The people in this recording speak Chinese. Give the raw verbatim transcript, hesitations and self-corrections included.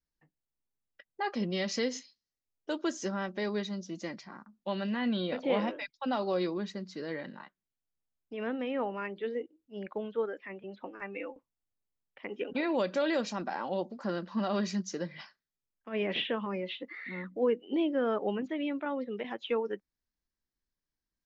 那肯定谁都不喜欢被卫生局检查。我们那里我还没而且碰到过有卫生局的人来。你们没有吗？你就是你工作的餐厅从来没有看见因为过。我周六上班，我不可能碰到卫生局的人。哦，也是哈、哦，也是。嗯我那个我们这边不知道为什么被他揪的